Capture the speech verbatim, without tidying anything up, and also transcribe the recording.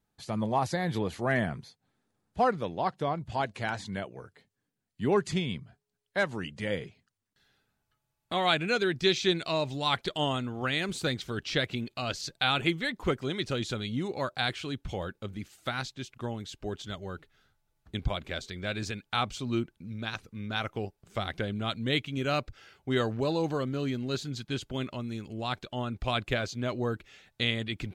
on the Los Angeles Rams, part of the Locked On Podcast Network. Your team every day. All right, another edition of Locked On Rams. Thanks for checking us out. Hey, very quickly, let me tell you something. You are actually part of the fastest growing sports network in podcasting. That is an absolute mathematical fact. I am not making it up. We are well over a million listens at this point on the Locked On Podcast Network, and it can